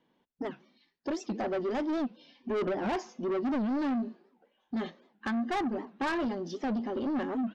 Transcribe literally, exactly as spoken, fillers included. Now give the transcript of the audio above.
Nah, terus kita bagi lagi, dua belas dibagi dengan enam. Nah, angka berapa yang jika dikali enam